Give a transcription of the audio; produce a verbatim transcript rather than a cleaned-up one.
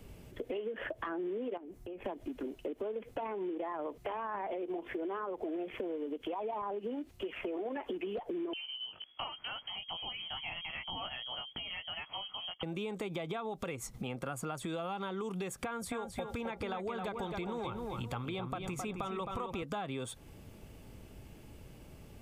Ellos admiran esa actitud. El pueblo está admirado, está emocionado con eso de, de que haya alguien que se una y diga no. Pendiente Yayabo Press, mientras la ciudadana Lourdes Cancio opina que la huelga continúa y también participan los propietarios